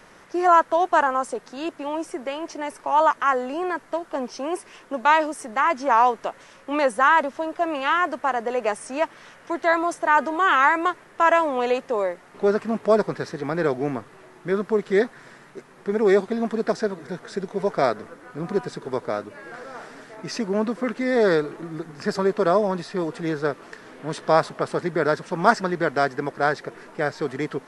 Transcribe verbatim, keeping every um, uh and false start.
que relatou para a nossa equipe um incidente na escola Alina Tocantins, no bairro Cidade Alta. O mesário foi encaminhado para a delegacia por ter mostrado uma arma para um eleitor. Coisa que não pode acontecer de maneira alguma, mesmo porque, primeiro erro, que ele não podia ter sido convocado, ele não podia ter sido convocado. E segundo, porque sessão eleitoral, onde se utiliza um espaço para suas liberdades, a sua máxima liberdade democrática, que é seu direito